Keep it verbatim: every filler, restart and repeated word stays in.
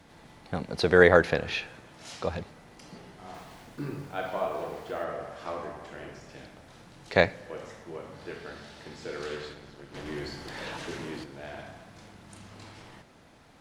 Um, it's a very hard finish. Go ahead. Uh, I bought a little jar of powdered Trains tin. Okay. What's, what different considerations we can use, we can use in that?